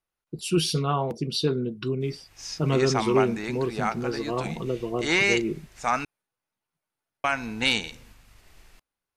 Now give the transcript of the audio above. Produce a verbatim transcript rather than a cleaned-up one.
d tussna timsal n ddunit ama d amezruy n tmurt n tmazɣa ladɣa teqbaylit.